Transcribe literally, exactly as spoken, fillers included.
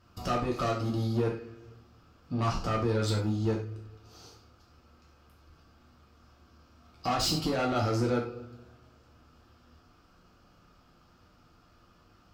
महताब कादिरियत, महताब रज़वियत, आशिक आला हज़रत